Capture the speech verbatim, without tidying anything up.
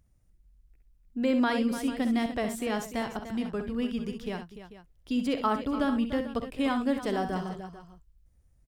में मायूसी कन्नै पैसे आस्तै अपने बटुए गी दिक्खेआ की जे आटो दा मीटर पक्खे आंह्गर चला दा हा।